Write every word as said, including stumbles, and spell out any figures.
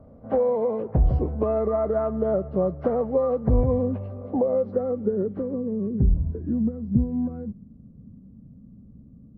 Supărarea mea toată vă duc, mă cam de tot, iubesc numai